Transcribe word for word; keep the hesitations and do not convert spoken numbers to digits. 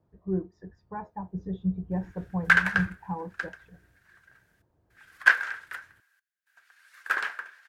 groups expressed opposition to Guest's appointment and to Powell's gesture.